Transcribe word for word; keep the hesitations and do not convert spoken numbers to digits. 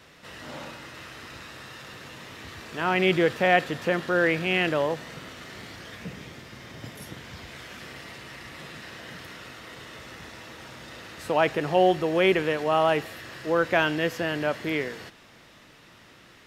Now I need to attach a temporary handle. So I can hold the weight of it while I work on this end up here.